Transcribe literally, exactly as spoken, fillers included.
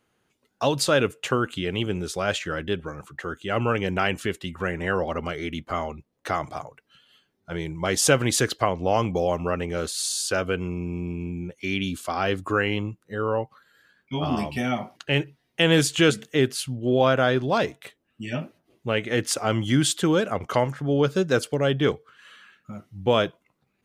outside of turkey, and even this last year I did run it for turkey, I'm running a nine fifty grain arrow out of my eighty pound compound. I mean, my seventy-six pound longbow, I'm running a seven eighty-five grain arrow. Holy um, cow. And, and it's just, it's what I like. Yeah. Like it's, I'm used to it. I'm comfortable with it. That's what I do. Huh. But